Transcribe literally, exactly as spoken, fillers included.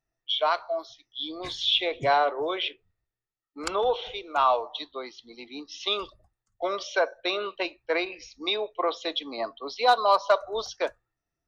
já conseguimos chegar hoje, no final de dois mil e vinte e cinco, com setenta e três mil procedimentos. E a nossa busca